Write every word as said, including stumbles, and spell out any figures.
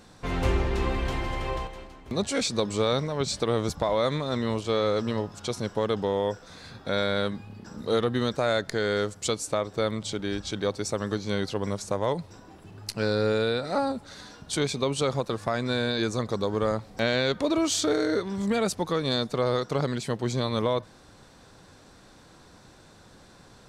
No czuję się dobrze, nawet się trochę wyspałem, mimo że mimo wczesnej pory, bo e, robimy tak jak przed startem, czyli, czyli o tej samej godzinie jutro będę wstawał. E, a czuję się dobrze, hotel fajny, jedzonko dobre. E, podróż e, w miarę spokojnie, trochę, trochę mieliśmy opóźniony lot.